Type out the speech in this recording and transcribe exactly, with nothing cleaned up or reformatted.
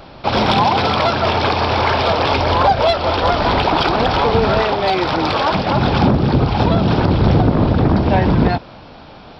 Absolutely amazing.